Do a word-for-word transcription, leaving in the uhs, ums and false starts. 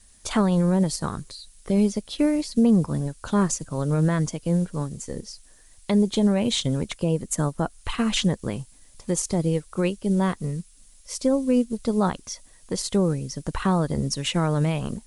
Italian Renaissance, there is a curious mingling of classical and romantic influences, and the generation which gave itself up passionately to the study of Greek and Latin still read with delight the stories of the paladins of Charlemagne,